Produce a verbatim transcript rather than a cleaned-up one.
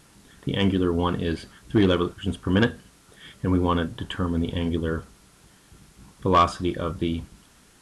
The angular one is three revolutions per minute, and we want to determine the angular velocity of the